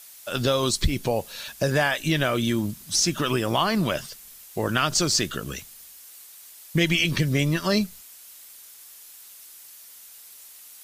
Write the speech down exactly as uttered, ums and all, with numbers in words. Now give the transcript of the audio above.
those people that, you know, you secretly align with, or not so secretly. Maybe inconveniently.